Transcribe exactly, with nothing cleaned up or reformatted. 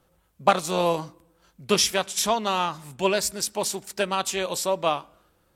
bardzo doświadczona w bolesny sposób w temacie osoba